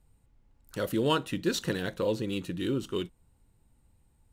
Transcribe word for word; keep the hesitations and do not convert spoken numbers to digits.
Now, if you want to disconnect, all you need to do is go